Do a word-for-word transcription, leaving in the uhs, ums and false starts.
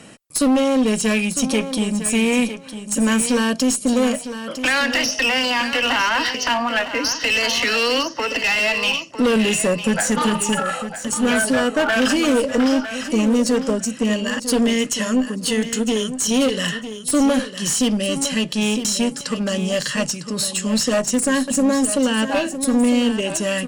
Tume le jagi chikep kinzi, tumasla testile. No testile yandila, chamula testile shu, put gayani. No lisa, tutsi tutsi. Tumasla ta puri ani tene jo toji tela. Tume chang kunju tuge jila. Tuma kisi me chagi shi tumna nye khaji dus chungsa chisa. Tumasla ta tume le jagi